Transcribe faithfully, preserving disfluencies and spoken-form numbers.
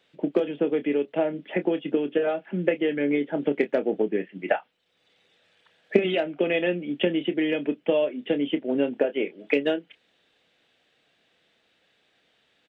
국가주석을 비롯한 최고 지도자 삼백여 명이 참석했다고 보도했습니다. 회의 안건에는 이천이십일 년부터 이천이십오 년까지 오 개년